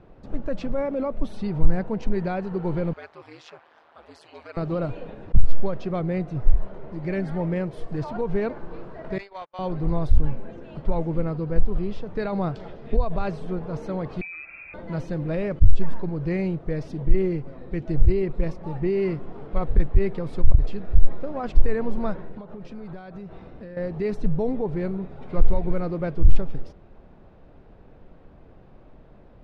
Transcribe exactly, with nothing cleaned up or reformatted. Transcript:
A expectativa é a melhor possível, né? A continuidade do governo Beto Richa. A vice-governadora participou ativamente de grandes momentos desse governo. Tem o aval do nosso atual governador Beto Richa. Terá uma boa base de sustentação aqui na Assembleia. Partidos como o D E M, P S B, P T B, P S D B, o próprio P P, que é o seu partido. Então eu acho que teremos uma, uma continuidade é, deste bom governo que o atual governador Beto Richa fez.